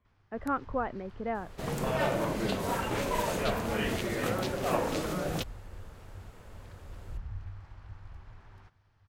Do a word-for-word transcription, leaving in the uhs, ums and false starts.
I can't quite make it out.